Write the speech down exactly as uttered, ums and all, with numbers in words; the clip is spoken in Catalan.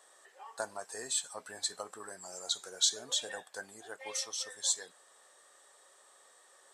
Tanmateix, el principal problema de les operacions era obtenir recursos suficients.